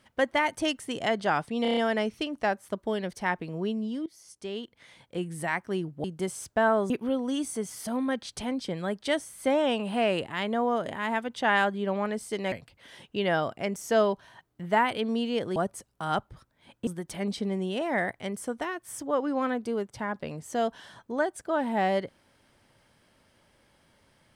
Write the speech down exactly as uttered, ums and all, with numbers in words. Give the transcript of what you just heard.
But that takes the edge off, you know, and I think that's the point of tapping. When you state exactly what it dispels, it releases so much tension. Like just saying, hey, I know I have a child, you don't want to sit next, you know, and so that immediately, what's up is the tension in the air. And so that's what we want to do with tapping. So let's go ahead.